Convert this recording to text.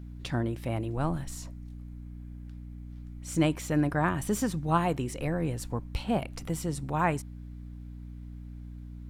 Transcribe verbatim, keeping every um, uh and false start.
Attorney Fannie Willis. Snakes in the grass. This is why these areas were picked. This is why